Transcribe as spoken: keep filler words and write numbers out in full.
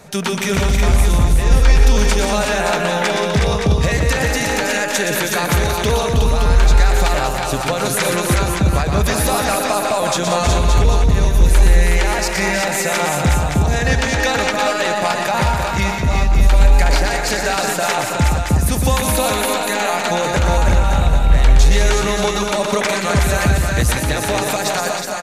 Tudo que eu faço, eu e tu te olhando. Hater de internet, fica por todo. Vários quer falar, se for no celular, vai me ouvir só dar papão de mão. Eu, você e as crianças, correndo e brincando pra lá e pra cá. E, e, e vai que a gente dança. Se for um sonho, eu não quero acordar. Dinheiro no mundo comprou pra nós. Esse tempo afastado.